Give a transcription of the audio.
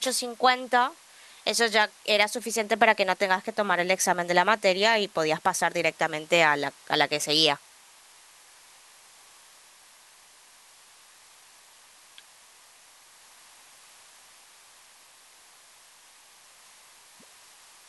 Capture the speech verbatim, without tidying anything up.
ocho cincuenta, eso ya era suficiente para que no tengas que tomar el examen de la materia y podías pasar directamente a la, a la que seguía.